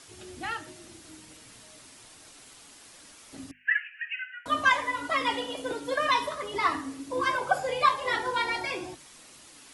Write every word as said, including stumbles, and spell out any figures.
Yan! Kung paano na lang tayo naging sunod-sunod sa kanila? Kung anong gusto nila, ginagawa natin!